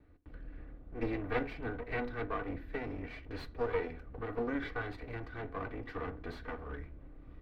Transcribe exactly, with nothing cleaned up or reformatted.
The invention of antibody phage display revolutionized antibody drug discovery.